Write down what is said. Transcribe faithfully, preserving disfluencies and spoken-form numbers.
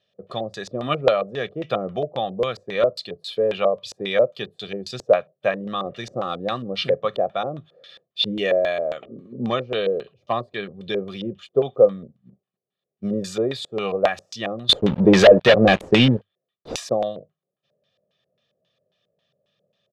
concession. Moi, je leur dis, OK, t'as un beau combat, c'est hot ce que tu fais, genre, puis c'est hot que tu réussisses à t'alimenter sans viande. Moi, je serais pas capable. Puis, euh, moi, je, je pense que vous devriez plutôt comme miser sur la science ou des alternatives qui sont